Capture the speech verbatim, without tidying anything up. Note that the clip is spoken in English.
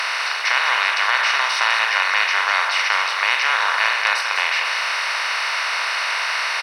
Generally, directional signage on major routes shows major or end destination.